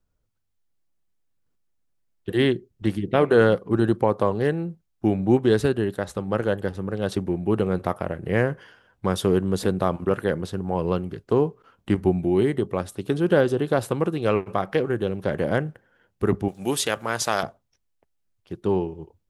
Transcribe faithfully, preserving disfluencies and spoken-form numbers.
Jadi di kita udah udah dipotongin bumbu biasa dari customer kan, customer ngasih bumbu dengan takarannya, masukin mesin tumbler kayak mesin molen gitu, dibumbui, diplastikin sudah. Jadi customer tinggal pakai udah dalam keadaan berbumbu siap masak gitu.